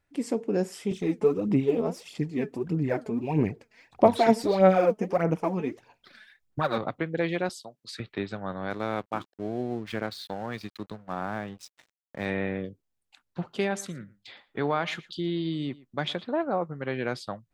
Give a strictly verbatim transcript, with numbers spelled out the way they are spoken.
Que se eu pudesse assistir todo dia, eu assistiria todo dia, a todo momento. Qual Com foi a certeza. sua temporada favorita? Mano, a primeira geração, com certeza, mano. Ela marcou gerações e tudo mais. É, porque, assim, eu acho que bastante legal a primeira geração.